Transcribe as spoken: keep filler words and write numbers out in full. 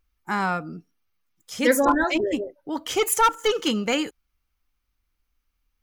um, kids stop thinking. Well, kids stop thinking. They